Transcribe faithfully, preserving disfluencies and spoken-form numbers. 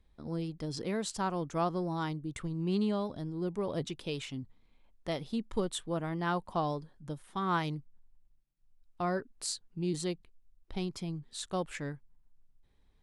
does Aristotle draw the line between menial and liberal education that he puts what are now called the fine arts, music, painting, sculpture,